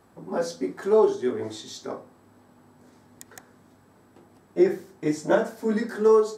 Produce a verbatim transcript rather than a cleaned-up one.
must be closed during systole. If it's not fully closed,